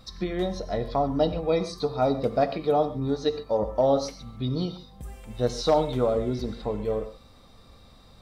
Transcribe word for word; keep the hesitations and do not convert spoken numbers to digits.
experience, I found many ways to hide the background music or host beneath the song you are using for your